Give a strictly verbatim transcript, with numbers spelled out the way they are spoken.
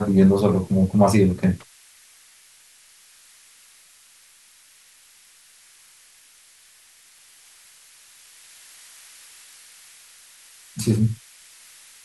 viviendo solo, como, como así, lo que... Sí, sí.